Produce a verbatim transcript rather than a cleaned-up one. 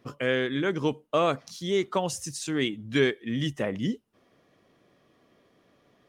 euh, le groupe A qui est constitué de l'Italie,